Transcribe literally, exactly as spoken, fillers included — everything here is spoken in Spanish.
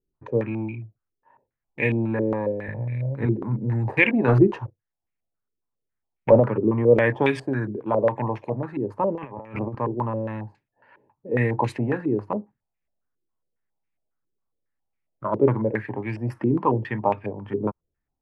El el, eh, el un cérvido, has dicho. Bueno, pero lo único que le ha hecho es, eh, le ha dado con los cuernos y ya está, ¿no? Le ha roto algunas, eh, costillas y ya está. No, pero que me refiero que es distinto a un chimpancé. Un chimpancé